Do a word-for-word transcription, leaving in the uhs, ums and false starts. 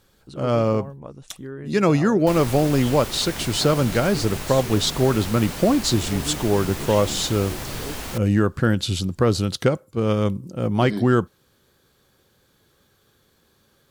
Uh, by the Fury you know, you're one of only, what, six or seven guys that have probably scored as many points as you've scored across uh, uh, your appearances in the President's Cup. Uh, uh, Mike mm-hmm. Weir.